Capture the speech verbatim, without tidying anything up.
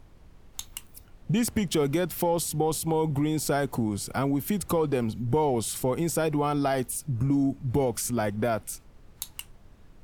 This picture get four small small green circles, and we fit call them balls for inside one light blue box like that.